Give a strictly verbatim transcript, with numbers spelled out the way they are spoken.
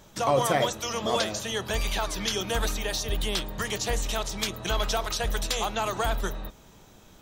Oh, tax. Through them away. Send your bank account to me, you'll never see that shit again. Bring a Chase account to me, then I'ma drop a check for ten. I'm not a rapper.